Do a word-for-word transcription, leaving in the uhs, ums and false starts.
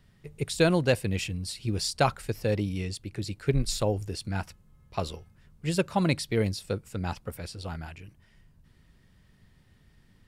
external definitions, he was stuck for thirty years because he couldn't solve this math puzzle, which is a common experience for, for math professors, I imagine.